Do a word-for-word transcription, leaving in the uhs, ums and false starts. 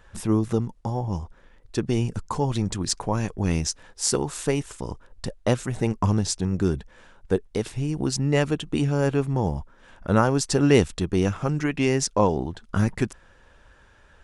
through them all, to be, according to his quiet ways, so faithful to everything honest and good, that if he was never to be heard of more, and I was to live to be a hundred years old, I could